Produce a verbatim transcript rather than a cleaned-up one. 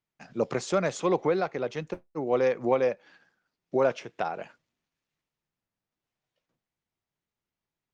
L'oppressione è solo quella che la gente vuole, vuole, vuole accettare.